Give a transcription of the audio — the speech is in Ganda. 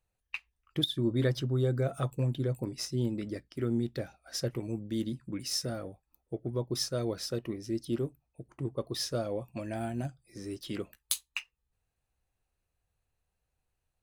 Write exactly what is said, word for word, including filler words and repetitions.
Tusuubira kibuyaga akuntira ku misinde gya kilomita asatu mu bbiri buli ssaawa okuva ku ssaawa ssatu ez'ekiro okutuuka ku ssaawa munaana ez'ekiro.